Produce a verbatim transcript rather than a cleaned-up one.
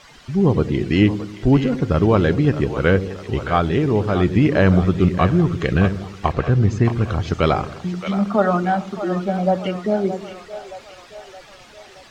සුබ අවදියේදී පූජාට දරුවා ලැබී ඇති අතර ඒ කාලයේ රෝහලේදී ඇය මුහුදුන් අභියෝග ගැන අපට මෙසේ ප්‍රකාශ කළා. කොරෝනා සිදුවන එක්ක